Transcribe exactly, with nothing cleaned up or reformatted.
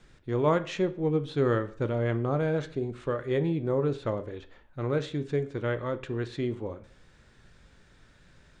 Your Lordship will observe that I am not asking for any notice of it, unless you think that I ought to receive one.